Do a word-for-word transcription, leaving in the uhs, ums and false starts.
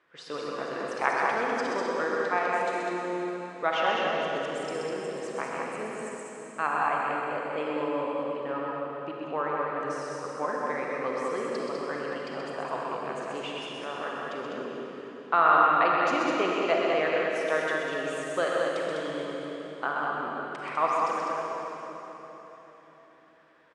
Pursuing the president's tax returns to look for ties to Russia and his business dealings and his finances. Uh, I think that they will, you know, be poring over this report very closely to look for any details that help the investigations that they're already doing. Um, I do think that they are going to start to be split between um, House Democrats